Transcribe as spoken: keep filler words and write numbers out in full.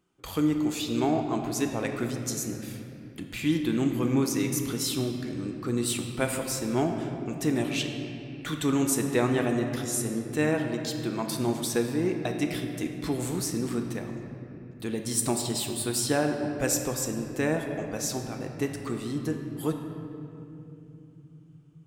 Premier confinement imposé par la covid dix-neuf. Depuis, de nombreux mots et expressions que nous ne connaissions pas forcément ont émergé. Tout au long de cette dernière année de crise sanitaire, l'équipe de Maintenant Vous Savez a décrypté pour vous ces nouveaux termes. De la distanciation sociale au passeport sanitaire, en passant par la dette Covid, retenue.